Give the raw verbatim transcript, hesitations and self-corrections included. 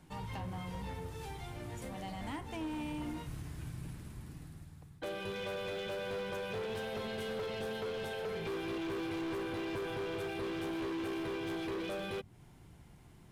Magtanong. Simulan na natin.